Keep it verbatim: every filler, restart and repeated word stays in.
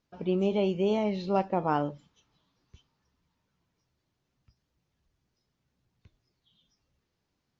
La primera idea és la que val.